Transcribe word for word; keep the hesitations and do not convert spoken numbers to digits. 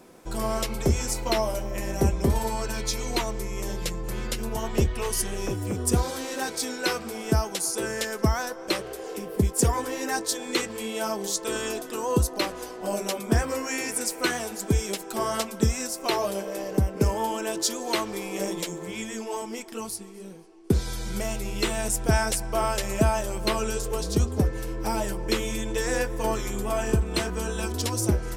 Come this far, and I know that you want me, and you, you want me closer. If you tell me that you love me, I will say right back. If you tell me that you need me, I will stay close by. All our memories as friends, we have come this far, and I know that you want me, and you really want me closer, yeah. Many years passed by, I have always watched you cry. I have been there for you, I have never left your side.